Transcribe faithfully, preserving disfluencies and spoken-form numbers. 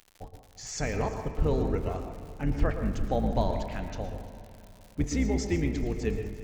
sail up the Pearl River and threaten to bombard Canton. With Seymour steaming towards him,